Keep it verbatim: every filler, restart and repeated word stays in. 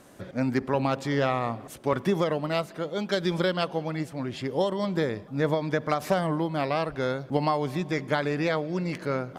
în diplomația sportivă românească încă din vremea comunismului și oriunde ne vom deplasa în lumea largă, vom auzi de galeria unică